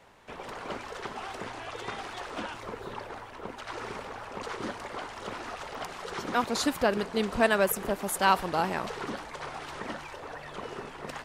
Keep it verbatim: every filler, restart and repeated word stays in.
Ich hätte auch das Schiff da mitnehmen können, aber es sind wir fast da, von daher.